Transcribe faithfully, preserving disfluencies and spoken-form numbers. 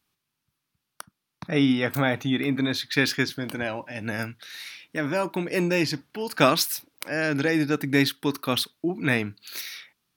Hey, Jack Meijert hier, internetsuccesgids punt n l en uh, ja, welkom in deze podcast. Uh, de reden dat ik deze podcast opneem